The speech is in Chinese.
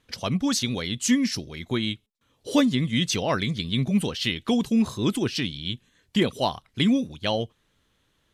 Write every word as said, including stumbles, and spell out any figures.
传播行为均属违规。欢迎与九二零影音工作室沟通合作事宜，电话零五五幺。